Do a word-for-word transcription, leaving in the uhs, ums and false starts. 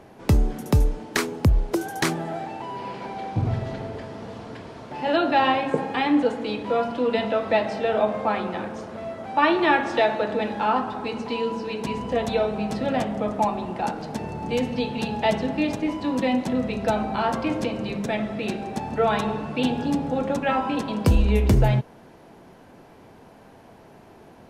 Hello guys, I am Jasdeep, a student of Bachelor of Fine Arts. Fine arts refer to an art which deals with the study of visual and performing art. This degree educates the student to become artists in different fields: drawing, painting, photography, interior design.